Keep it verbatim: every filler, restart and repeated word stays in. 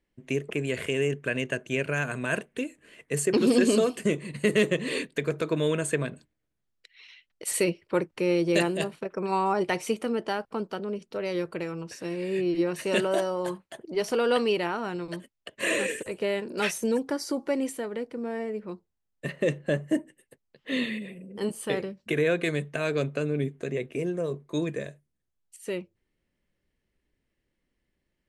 sentir que viajé del planeta Tierra a Marte, ese proceso te, te costó como una semana. Sí, porque llegando fue como el taxista me estaba contando una historia, yo creo, no sé, y yo hacía lo de, yo solo lo miraba, no, no sé, que no, nunca supe ni sabré qué me dijo, en serio, Creo que me estaba contando una historia. ¡Qué locura! sí.